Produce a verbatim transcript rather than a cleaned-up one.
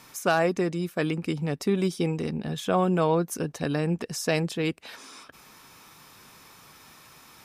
Seite, die verlinke ich natürlich in den Shownotes, Talent Centric.